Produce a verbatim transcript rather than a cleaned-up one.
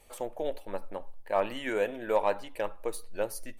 sont contre maintenant, car l'I E N leur a dit qu'un poste d'instituteur